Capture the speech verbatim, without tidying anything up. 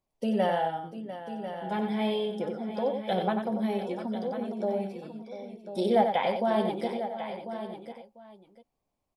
Tuy là tuy là văn hay chữ không tốt, ờ, văn không hay chữ không tốt như tôi thì chỉ là trải qua những cái